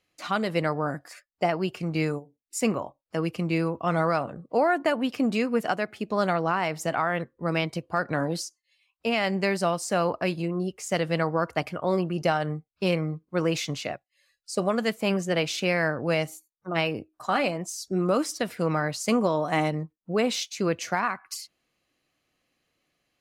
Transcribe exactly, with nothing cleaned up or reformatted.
ton of inner work that we can do single, that we can do on our own, or that we can do with other people in our lives that aren't romantic partners. And there's also a unique set of inner work that can only be done in relationship. So one of the things that I share with my clients, most of whom are single and wish to attract